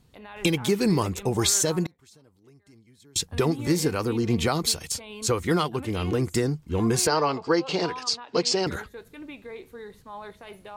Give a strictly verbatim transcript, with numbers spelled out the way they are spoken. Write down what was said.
In a given month, over seventy percent of LinkedIn users don't visit other leading job sites. So if you're not looking on LinkedIn, you'll miss out on great candidates like Sandra. So it's going to be great for your smaller size dog.